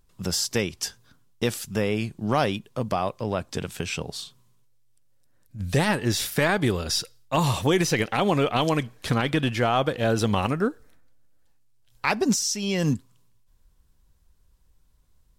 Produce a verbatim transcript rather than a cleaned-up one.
the state if they write about elected officials. That is fabulous. Oh, wait a second. I want to, I want to, can I get a job as a monitor? I've been seeing